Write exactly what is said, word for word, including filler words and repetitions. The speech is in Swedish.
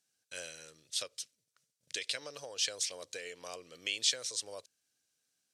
Så att det kan man ha en känsla av att det är i Malmö. Min känsla som har varit